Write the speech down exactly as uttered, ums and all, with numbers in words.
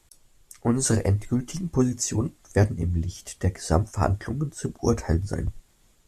Unsere endgültigen Positionen werden im Licht der Gesamtverhandlungen zu beurteilen sein.